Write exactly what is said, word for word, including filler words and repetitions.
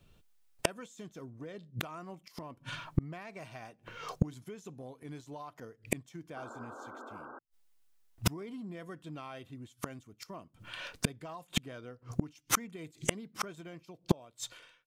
ever since a red Donald Trump MAGA hat was visible in his locker in two thousand sixteen. Brady never denied he was friends with Trump. They golfed together, which predates any presidential thoughts